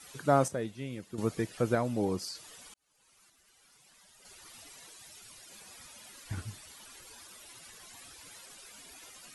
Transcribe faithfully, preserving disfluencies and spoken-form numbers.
Tem que dar uma saidinha, porque eu vou ter que fazer almoço.